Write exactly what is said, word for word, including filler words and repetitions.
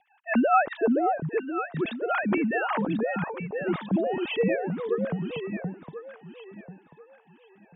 And I simply have this, which that I may now and then, in small shares, remember.